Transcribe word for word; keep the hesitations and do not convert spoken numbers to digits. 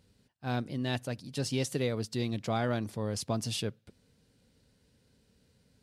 um, in that, like just yesterday I was doing a dry run for a sponsorship